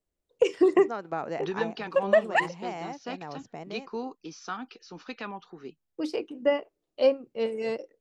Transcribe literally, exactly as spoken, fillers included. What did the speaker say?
De même qu'un grand nombre d'espèces d'insectes, geckos et cinques sont fréquemment trouvés. Bu şekilde en e,